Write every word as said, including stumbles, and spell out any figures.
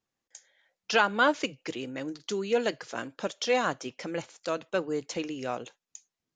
Drama ddigri mewn dwy olygfa'n portreadu cymhlethdod bywyd teuluol.